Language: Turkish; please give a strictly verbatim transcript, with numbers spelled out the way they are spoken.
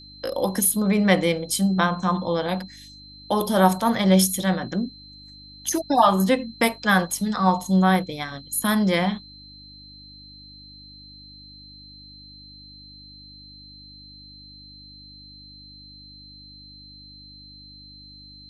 O kısmı bilmediğim için ben tam olarak o taraftan eleştiremedim. Çok azıcık beklentimin altındaydı yani. Sence?